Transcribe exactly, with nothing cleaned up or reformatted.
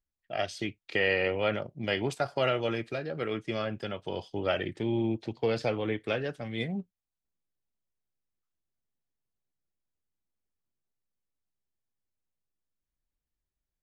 Así que bueno, me gusta jugar al vóley playa, pero últimamente no puedo jugar. ¿Y tú, tú juegas al vóley playa también?